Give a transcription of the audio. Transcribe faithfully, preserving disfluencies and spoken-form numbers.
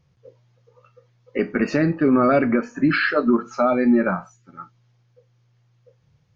È presente una larga striscia dorsale nerastra.